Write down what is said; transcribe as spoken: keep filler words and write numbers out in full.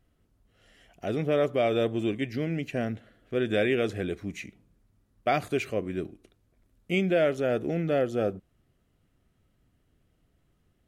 از اون طرف برادر بزرگ جون میکند ولی دریغ از هله پوچی. بختش خوابیده بود. این در زد اون در زد.